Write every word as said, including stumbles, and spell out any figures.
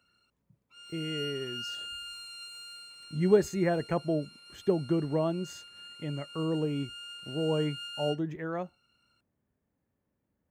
is U S C had a couple still good runs in the early Roy Aldridge era.